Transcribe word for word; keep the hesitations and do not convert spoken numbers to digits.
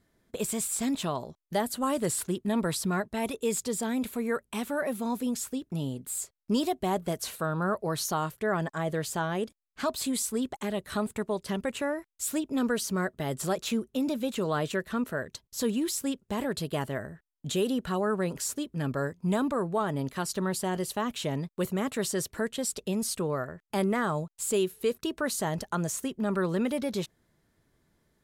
is essential. That's why the Sleep Number Smart Bed is designed for your ever-evolving sleep needs. Need a bed that's firmer or softer on either side? Helps you sleep at a comfortable temperature? Sleep Number Smart Beds let you individualize your comfort, so you sleep better together. J D Power ranks Sleep Number number one in customer satisfaction with mattresses purchased in-store. And now, save fifty percent on the Sleep Number Limited Edition.